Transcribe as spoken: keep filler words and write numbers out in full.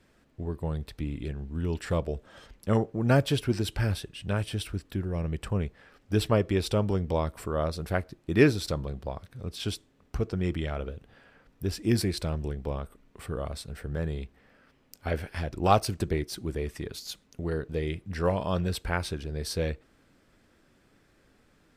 we're going to be in real trouble. And not just with this passage, not just with Deuteronomy twenty. This might be a stumbling block for us. In fact, it is a stumbling block. Let's just put the maybe out of it. This is a stumbling block for us and for many. I've had lots of debates with atheists where they draw on this passage and they say,